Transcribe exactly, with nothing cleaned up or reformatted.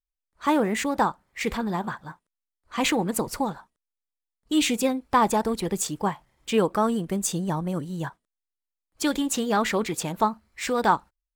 还有人说道，是他们来晚了，还是我们走错了？一时间大家都觉得奇怪，只有高印跟秦瑶没有异样。就听秦瑶手指前方说道，